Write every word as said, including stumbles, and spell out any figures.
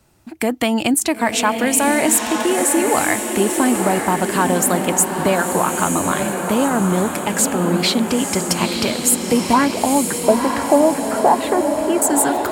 Good thing Instacart shoppers are as picky as you are. They find ripe avocados like it's their guac on the line. They are milk expiration date detectives. They bag all the cold, pressured pieces of